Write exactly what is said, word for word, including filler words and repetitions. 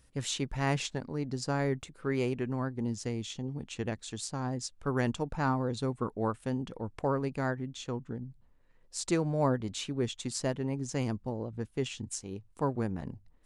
If she passionately desired to create an organization which should exercise parental powers over orphaned or poorly guarded children, still more did she wish to set an example of efficiency for women.